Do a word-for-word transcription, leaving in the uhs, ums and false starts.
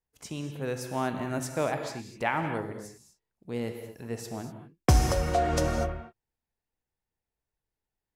fifteen for this one, and let's go actually downwards with this one.